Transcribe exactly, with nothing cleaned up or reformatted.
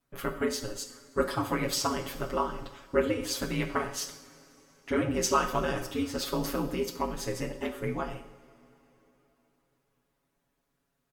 for prisoners, recovery of sight for the blind, release for the oppressed. During his life on earth, Jesus fulfilled these promises in every way.